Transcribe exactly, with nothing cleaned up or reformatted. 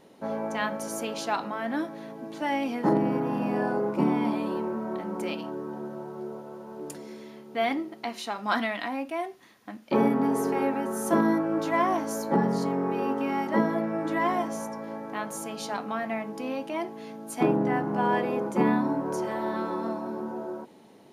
down to C sharp minor, and play a video game, and D. Then F sharp minor and A again. I'm in his favourite sundress, watching me get undressed. Down to C sharp minor and D again. Take that body downtown.